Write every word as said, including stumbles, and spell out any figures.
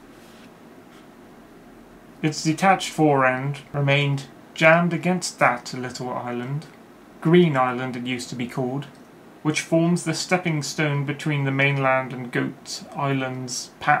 Its detached fore end remained jammed against that little island, Green Island it used to be called, which forms the stepping stone between the mainland and Goat Island's patch